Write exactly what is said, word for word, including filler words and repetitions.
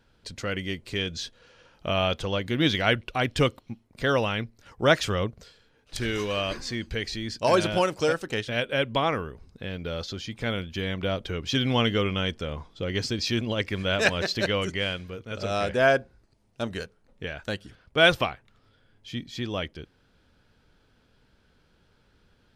to try to get kids uh, to like good music. I I took Caroline Rexroad to uh, see the Pixies. Always at, a point of clarification. At, at Bonnaroo. And uh, so she kind of jammed out to it. She didn't want to go tonight, though. So I guess that she didn't like him that much to go again. But that's okay. Uh, Dad, I'm good. Yeah. Thank you. But that's fine. She She liked it.